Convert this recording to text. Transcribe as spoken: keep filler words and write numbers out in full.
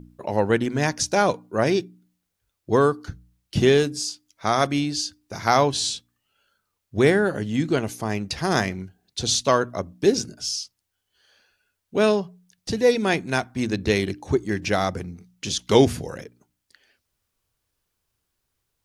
already maxed out, right? Work, kids, hobbies, the house. Where are you going to find time to start a business? Well, today might not be the day to quit your job and just go for it.